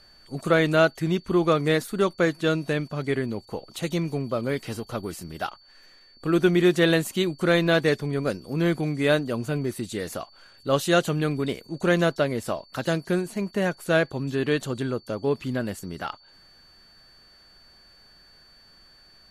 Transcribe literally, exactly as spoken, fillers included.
우크라이나 드니프로강의 수력발전 댐 파괴를 놓고 책임 공방을 계속하고 있습니다. 볼로디미르 젤렌스키 우크라이나 대통령은 오늘 공개한 영상 메시지에서 러시아 점령군이 우크라이나 땅에서 가장 큰 생태학살 범죄를 저질렀다고 비난했습니다.